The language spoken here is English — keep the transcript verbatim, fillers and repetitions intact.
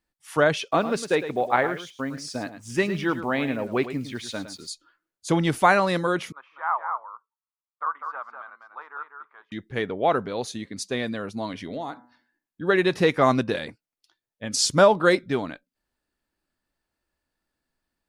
Fresh, unmistakable Irish Spring scent zings your brain and awakens your senses. So when you finally emerge from the shower, thirty-seven minutes later, because you pay the water bill so you can stay in there as long as you want, you're ready to take on the day and smell great doing it.